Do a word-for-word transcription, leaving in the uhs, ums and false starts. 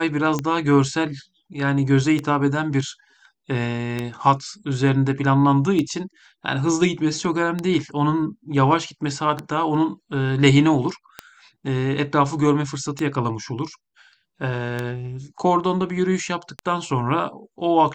biraz daha görsel, yani göze hitap eden bir eee, hat üzerinde planlandığı için yani hızlı gitmesi çok önemli değil. Onun yavaş gitmesi hatta onun eee, lehine olur. Eee, etrafı görme fırsatı yakalamış olur. Eee, kordonda bir yürüyüş yaptıktan sonra o